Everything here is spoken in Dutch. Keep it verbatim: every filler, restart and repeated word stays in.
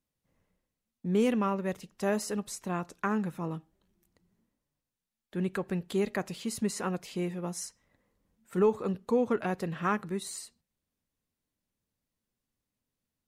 Meermalen werd ik thuis en op straat aangevallen. Toen ik op een keer catechismus aan het geven was, vloog een kogel uit een haakbus